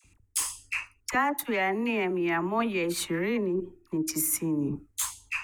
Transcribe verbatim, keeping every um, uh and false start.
Tatu ya nne ya mia moja ishirini ni tisini.